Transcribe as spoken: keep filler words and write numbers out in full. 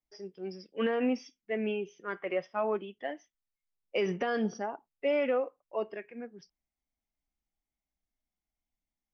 Entonces, una de mis, de mis materias favoritas es danza, pero otra que me gusta